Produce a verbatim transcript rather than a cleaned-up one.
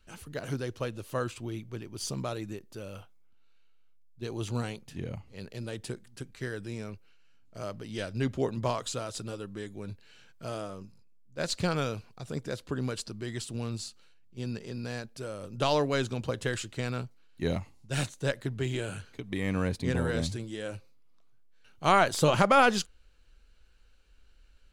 I forgot who they played the first week, but it was somebody that uh, that was ranked. Yeah, and and they took took care of them. Uh, but yeah, Newport and Bauxite's another big one. Uh, that's kind of, I think that's pretty much the biggest ones in in that. Uh, Dollarway is going to play Texarkana. Yeah, that's that could be a could be interesting. Interesting, yeah. All right, so how about I just